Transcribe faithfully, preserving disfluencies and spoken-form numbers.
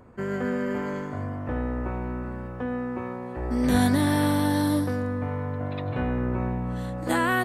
Na na